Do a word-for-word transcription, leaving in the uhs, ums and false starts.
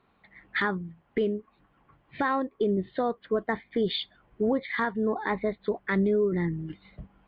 have been found in saltwater fish which have no access to anurans.